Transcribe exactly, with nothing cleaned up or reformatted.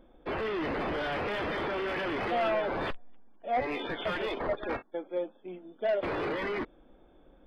Well, he's got